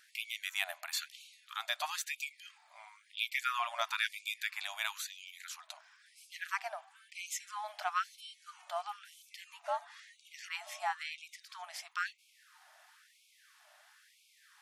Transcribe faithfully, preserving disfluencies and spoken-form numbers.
pequeña y mediana empresa. Durante todo este tiempo, ¿le he quedado alguna tarea pendiente que le hubiera gustado y resuelto? La verdad que no, que he sido un trabajo con todos los técnicos y de gerencia del Instituto Municipal.